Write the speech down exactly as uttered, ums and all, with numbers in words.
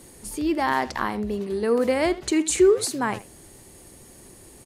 See that I'm being loaded to choose my